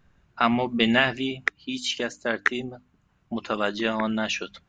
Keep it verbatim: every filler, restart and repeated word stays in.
اما به نحوی هیچ کس در تیم متوجه آن نشد.